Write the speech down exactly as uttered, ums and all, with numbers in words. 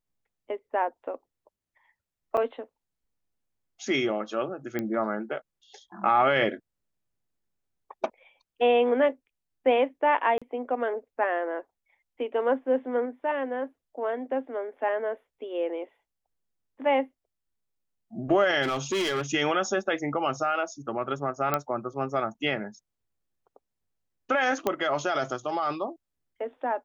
Exacto. Ocho. Sí, ocho, definitivamente. A ver. En una cesta hay cinco manzanas. Si tomas dos manzanas, ¿cuántas manzanas tienes? Tres. Bueno, sí, si en una cesta hay cinco manzanas, si tomas tres manzanas, ¿cuántas manzanas tienes? Tres, porque, o sea, la estás tomando. Exacto.